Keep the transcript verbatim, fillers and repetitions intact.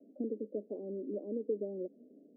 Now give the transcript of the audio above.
konnte sich der Verein nur eine Saison